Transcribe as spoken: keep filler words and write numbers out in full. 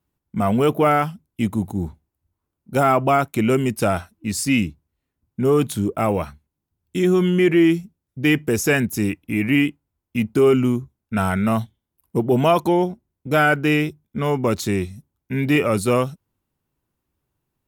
ma nwekwa ikuku ga-agba kilomita isii n'otu awa. Ihu mmiri dị pesenti iri itoolu na anọ. Okpomọkụ ga-adị n'ụbọchị ndị ọzọ